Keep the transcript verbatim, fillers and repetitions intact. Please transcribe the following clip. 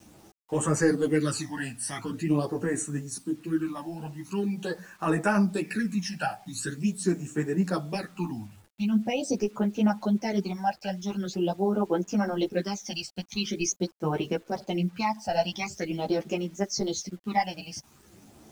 Cosa serve per la sicurezza? Continua la protesta degli ispettori del lavoro di fronte alle tante criticità. Il servizio è di Federica Bartoloni. In un paese che continua a contare tre morti al giorno sul lavoro, continuano le proteste di ispettrici e di ispettori che portano in piazza la richiesta di una riorganizzazione strutturale dell'ispettorato.